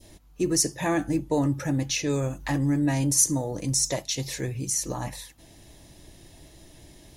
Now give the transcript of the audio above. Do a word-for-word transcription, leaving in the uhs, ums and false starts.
He was apparently born premature and remained small in stature through his life.